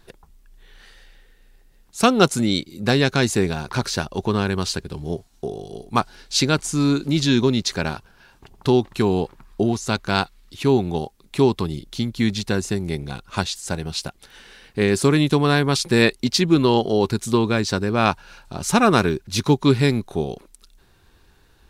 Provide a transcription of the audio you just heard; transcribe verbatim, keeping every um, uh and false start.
さんがつにダイヤ改正が各社行われましたけども、まあ、しがつにじゅうごにちから東京、大阪、兵庫、京都に緊急事態宣言が発出されました。えー、それに伴いまして一部の鉄道会社ではさらなる時刻変更、